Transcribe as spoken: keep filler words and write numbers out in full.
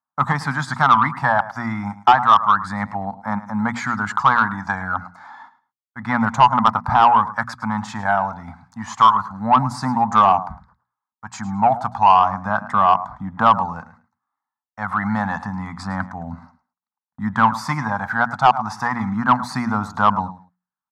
Okay, so just to kind of recap the eyedropper example and, and make sure there's clarity there. Again, they're talking about the power of exponentiality. You start with one single drop, but you multiply that drop, you double it every minute in the example. You don't see that. If you're at the top of the stadium, you don't see those double